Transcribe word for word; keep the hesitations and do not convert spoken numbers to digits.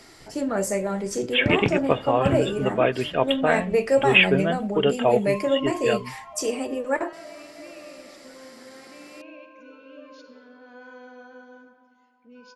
Khi mà ở Sài Gòn thì chị đi Grab cho Schwierige nên không có để Passagen ý müssen lắm. dabei durchaus Nhưng mà sein, về cơ so bản là nếu mà schwimmen muốn oder đi mười mấy tauchen km passiert thì werden. chị hay đi Grab.